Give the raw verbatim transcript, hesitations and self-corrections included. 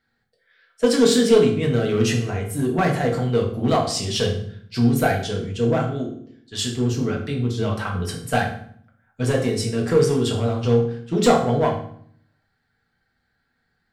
在这个世界里面呢，有一群来自外太空的古老邪神，主宰着宇宙万物，只是多数人并不知道他们的存在。而在典型的克苏鲁神话当中，主角往往